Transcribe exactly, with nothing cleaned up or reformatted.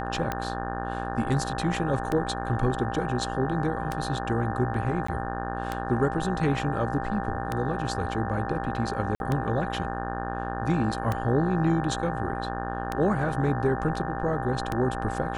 Checks. The institution of courts composed of judges holding their offices during good behavior. The representation of the people in the legislature by deputies of their own election. These are wholly new discoveries, or have made their principal progress towards perfection